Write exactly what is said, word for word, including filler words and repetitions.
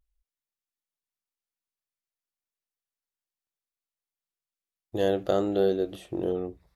Yani ben de öyle düşünüyorum.